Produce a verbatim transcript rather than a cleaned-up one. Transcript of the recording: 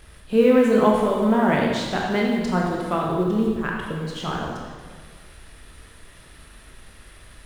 Here is an offer of marriage that many titled father would leap at for his child.